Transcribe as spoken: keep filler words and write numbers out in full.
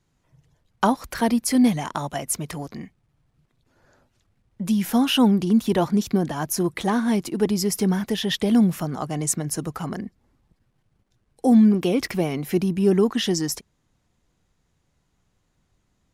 Auch traditionelle Arbeitsmethoden. Die Forschung dient jedoch nicht nur dazu, Klarheit über die systematische Stellung von Organismen zu bekommen. Um Geldquellen für die biologische Systematik